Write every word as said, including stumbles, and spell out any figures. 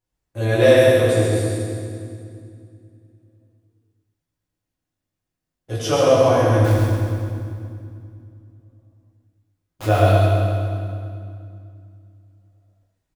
آلاف التوسيس. اتشهر في واحد منهم. لا لا.